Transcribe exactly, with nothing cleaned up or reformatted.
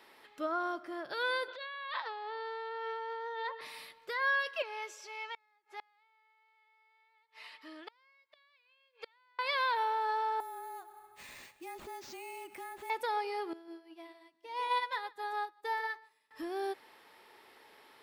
僕と抱きしめて触れたいんだよ、優しい風と夕焼けまとった